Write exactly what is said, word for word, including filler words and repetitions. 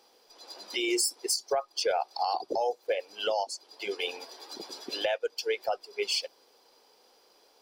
These structures are often lost during laboratory cultivation.